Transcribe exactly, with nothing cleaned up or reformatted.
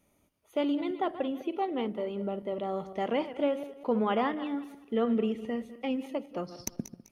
Se alimenta principalmente de invertebrados terrestres como arañas, lombrices e insectos.